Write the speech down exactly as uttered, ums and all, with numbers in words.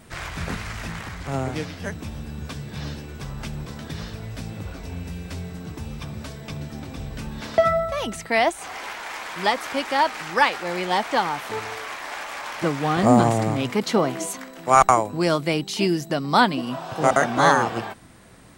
아... 여기 여기 찰... Thanks, Chris. Let's pick up right where we left off. The one uh... must make a choice. Wow. Will they choose the money or the mob?